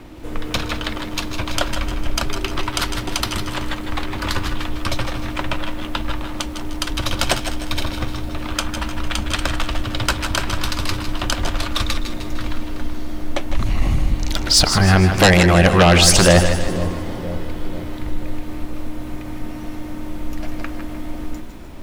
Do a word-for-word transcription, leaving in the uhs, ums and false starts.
Sorry, I'm very annoyed at Raj today.